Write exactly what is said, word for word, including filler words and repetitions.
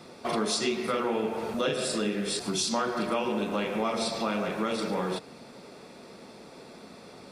Our state and federal legislators for smart development like water supply, like reservoirs.